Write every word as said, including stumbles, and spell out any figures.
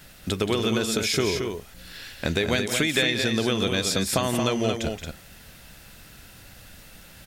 to the wilderness of Shur. And they went three days in the wilderness and found no water.